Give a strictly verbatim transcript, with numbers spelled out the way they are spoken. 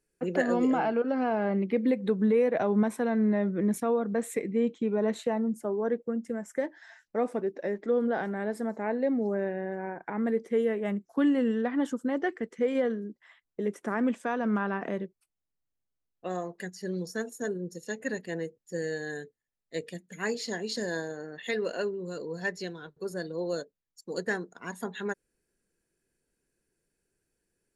حتى غريبة قوي هم قوي. قالوا لها نجيب لك دوبلير او مثلا نصور بس ايديكي، بلاش يعني نصورك وانتي ماسكاه. رفضت، قالت لهم لا انا لازم اتعلم. وعملت هي يعني كل اللي احنا شفناه ده كانت هي ال- اللي تتعامل فعلا مع العقارب. اه، كانت في المسلسل انت فاكرة، كانت آه، كانت عايشة عيشة حلوة قوي وه- وهادية مع جوزها اللي هو اسمه ايه ده، عارفة محمد